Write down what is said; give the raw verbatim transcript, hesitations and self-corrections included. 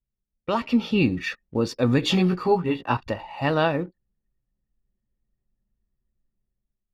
Black and Huge was originally recorded after Hello!